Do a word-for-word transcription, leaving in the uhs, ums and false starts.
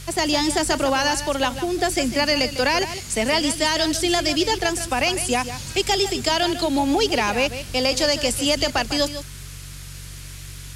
Las alianzas aprobadas por la Junta Central Electoral se realizaron sin la debida transparencia y calificaron como muy grave el hecho de que siete partidos